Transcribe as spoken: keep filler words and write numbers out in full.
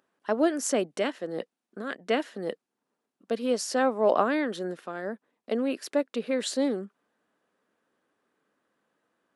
I wouldn't say definite, not definite, but he has several irons in the fire, and we expect to hear soon.